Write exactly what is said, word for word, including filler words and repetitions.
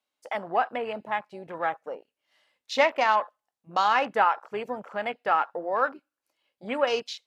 and what may impact you directly. Check out my dot cleveland clinic dot org, U H